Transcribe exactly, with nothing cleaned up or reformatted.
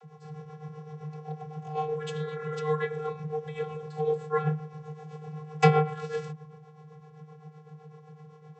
uh, which the majority of them will be on the twelfth fret.